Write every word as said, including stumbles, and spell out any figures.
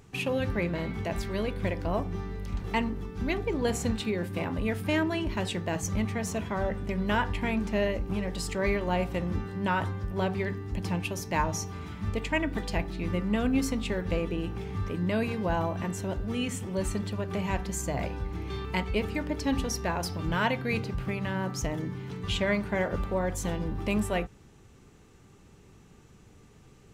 agreement that's really critical, and really listen to your family. Your family has your best interests at heart. They're not trying to, you know, destroy your life and not love your potential spouse. They're trying to protect you. They've known you since you're a baby. They know you well, and so at least listen to what they have to say. And if your potential spouse will not agree to prenups and sharing credit reports and things like